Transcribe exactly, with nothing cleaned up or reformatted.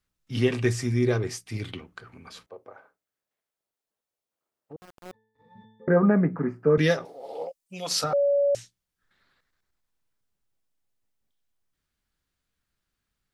Y él decide ir a vestirlo, cabrón, a su papá. Era una microhistoria, oh, no sabes.